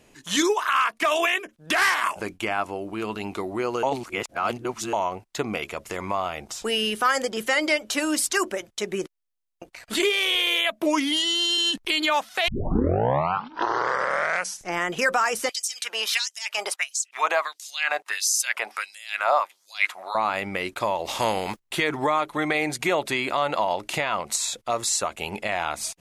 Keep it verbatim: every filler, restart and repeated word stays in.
You are going down! The gavel-wielding gorilla all get on the song to make up their minds. We find the defendant too stupid to be... Yeah, boy! In your face! And hereby sentence him to be shot back into space. Whatever planet this second banana of white rhyme may call home, Kid Rock remains guilty on all counts of sucking ass.